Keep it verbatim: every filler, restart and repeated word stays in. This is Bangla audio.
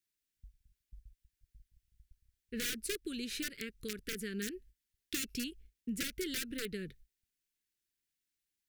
রাজ্য পুলিশের এক কর্তা জানান, কেটি জাতে ল্যাব্রেডর।